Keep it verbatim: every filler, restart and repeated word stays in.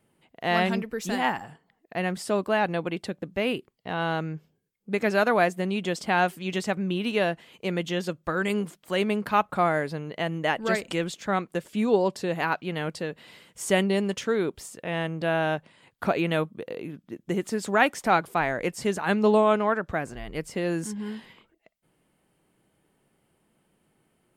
And, one hundred percent. Yeah. And I'm so glad nobody took the bait. Um, because otherwise then you just have you just have media images of burning flaming cop cars, and, and that just right. gives Trump the fuel to have, you know, to send in the troops. And uh, you know, it's his Reichstag fire. It's his I'm the law and order president. It's his mm-hmm.